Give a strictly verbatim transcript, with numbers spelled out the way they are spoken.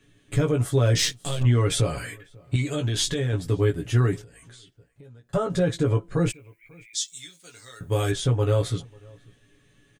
Kevin Flesh on your side. He understands the way the jury thinks. In the context of a personal case, you've been hurt by someone else's